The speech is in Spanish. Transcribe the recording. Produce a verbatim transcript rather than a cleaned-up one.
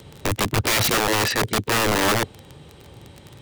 el tipo está haciendo ese tipo de modo